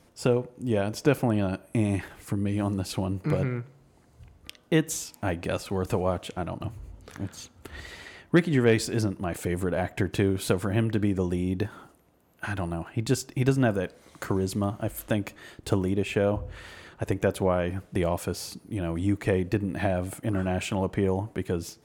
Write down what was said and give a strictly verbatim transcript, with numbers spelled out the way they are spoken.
So, yeah, it's definitely a eh for me on this one, but mm-hmm. it's, I guess, worth a watch. I don't know. It's Ricky Gervais isn't my favorite actor, too, so for him to be the lead, I don't know. He just, he doesn't have that charisma, I think, to lead a show. I think that's why The Office, you know, U K didn't have international appeal, because